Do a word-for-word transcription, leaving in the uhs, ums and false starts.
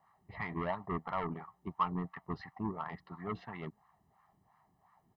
La idea de Braulio, igualmente positiva, estudiosa y